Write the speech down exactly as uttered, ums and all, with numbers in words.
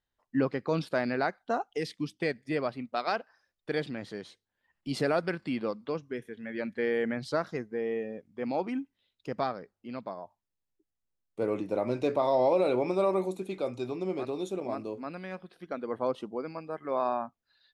Lo que consta en el acta es que usted lleva sin pagar tres meses y se le ha advertido dos veces mediante mensajes de, de móvil que pague y no ha pagado. Pero literalmente he pagado ahora, le voy a mandar ahora el justificante. ¿Dónde me meto? ¿Dónde se lo mando? Mándame el justificante, por favor, si pueden mandarlo a...